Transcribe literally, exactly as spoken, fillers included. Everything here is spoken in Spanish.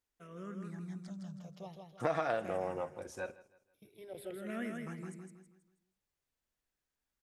dormido mientras están tatuados. No, no puede ser. Y, y no solo una vez, varias veces.